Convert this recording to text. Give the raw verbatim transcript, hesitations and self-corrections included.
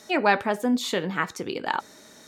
Your web presence shouldn't have to be, though.